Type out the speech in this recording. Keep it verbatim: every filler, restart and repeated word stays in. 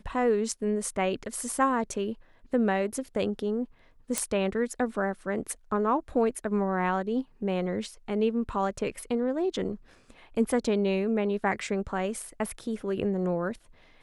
posed in the state of society, the modes of thinking, the standards of reference on all points of morality, manners, and even politics and religion. In such a new manufacturing place as Keighley in the north,